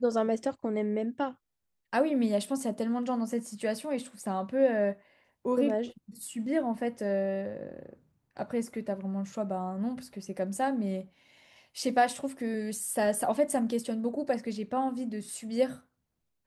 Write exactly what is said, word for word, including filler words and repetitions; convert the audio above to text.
dans un master qu'on n'aime même pas. Ah oui, mais il y a- je pense qu'il y a tellement de gens dans cette situation et je trouve ça un peu euh, horrible Dommage. de subir en fait. euh, Après, est-ce que tu as vraiment le choix? Ben non, parce que c'est comme ça, mais je sais pas, je trouve que ça, ça- en fait, ça me questionne beaucoup parce que j'ai pas envie de subir.